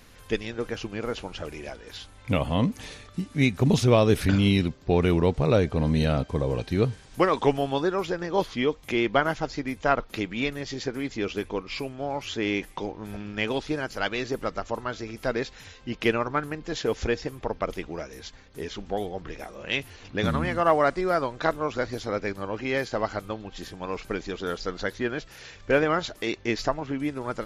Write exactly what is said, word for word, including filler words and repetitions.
teniendo que asumir responsabilidades. Ajá. ¿Y cómo se va a definir por Europa la economía colaborativa? Bueno, como modelos de negocio que van a facilitar que bienes y servicios de consumo se con, negocien a través de plataformas digitales y que normalmente se ofrecen por particulares. Es un poco complicado, ¿eh? La economía mm. colaborativa, don Carlos, gracias a la tecnología, está bajando muchísimo los precios de las transacciones, pero además eh, estamos viviendo una